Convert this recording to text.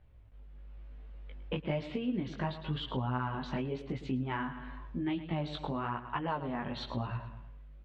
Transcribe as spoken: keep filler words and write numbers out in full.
Eta ezin eskastuzkoa, saihestezina, nahitaezkoa, halabeharrezkoa.